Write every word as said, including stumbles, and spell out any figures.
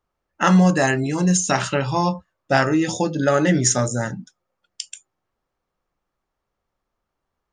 اما در میان صخره‌ها برای خود لانه می‌سازند.